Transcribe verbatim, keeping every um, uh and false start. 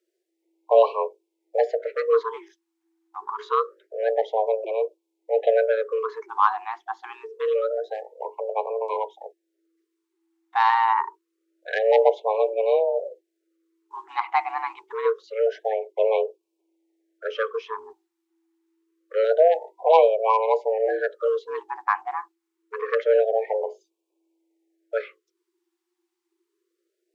أيوة لسه التطبيق ظريف، الكورسات المادة بسعرين جنيه، ممكن المبلغ يكون بسيط لبعض الناس بس بالنسبة لي المادة مثلا بحب بعتمد على نفسي أوي. فا المادة بسبعمية جنيه وبنحتاج إن أنا أجيب تمانية وتسعين وشوية في المية عشان أخش هندسة. الموضوع قليل يعني مثلا إنها تكون السنة اللي فاتت عندنا مدخلش منها غير واحد بس. واحد